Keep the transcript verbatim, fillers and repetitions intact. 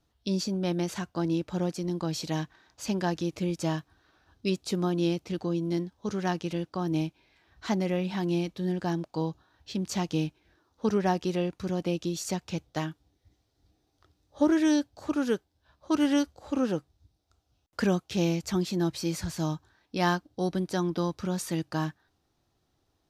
인신매매 사건이 벌어지는 것이라 생각이 들자 윗주머니에 들고 있는 호루라기를 꺼내 하늘을 향해 눈을 감고 힘차게 호루라기를 불어대기 시작했다. 호르륵 호르륵 호르륵 호르륵. 그렇게 정신없이 서서 약 오 분 정도 불었을까.